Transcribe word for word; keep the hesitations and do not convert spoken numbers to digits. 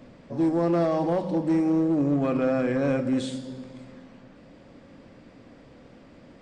ولا رطب ولا يابس